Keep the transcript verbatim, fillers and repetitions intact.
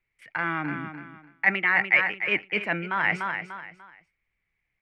um, I mean, I, I it, it's a must.